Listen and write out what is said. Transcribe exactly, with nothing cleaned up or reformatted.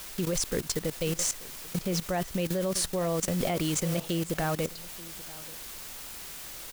he whispered to the face, and his breath made little swirls and eddies in the haze about it.